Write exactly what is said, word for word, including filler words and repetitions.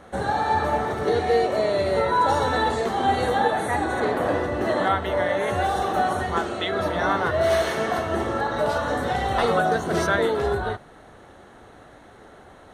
Meu amigo aí, Matheus Viana. Aí, Matheus, isso aí.